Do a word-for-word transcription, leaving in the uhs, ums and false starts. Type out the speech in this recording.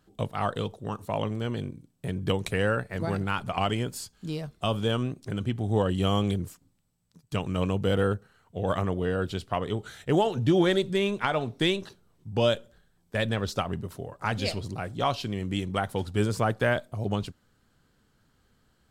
of our ilk weren't following them and, and don't care, and right. we're not the audience yeah. of them. And the people who are young and don't know no better or unaware, just probably, it, it won't do anything, I don't think, but that never stopped me before. I just yeah. was like, y'all shouldn't even be in black folks' business like that. A whole bunch of